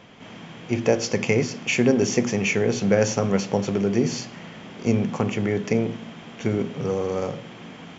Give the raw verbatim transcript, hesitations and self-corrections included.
If that's the case, shouldn't the six insurers bear some responsibilities in contributing to the